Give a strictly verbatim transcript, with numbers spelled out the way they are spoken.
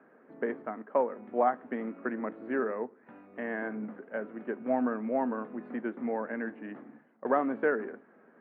It's based on color, black being pretty much zero, and as we get warmer and warmer, we see there's more energy around this area.